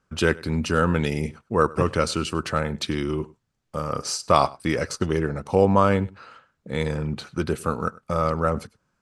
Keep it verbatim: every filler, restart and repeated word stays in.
project in Germany where protesters were trying to uh, stop the excavator in a coal mine and the different uh, ramifications